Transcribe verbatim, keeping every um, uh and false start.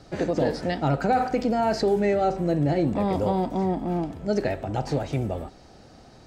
ってことですね。あの科学的な証明はそんなにないんだけど、なぜかやっぱ夏は牝馬が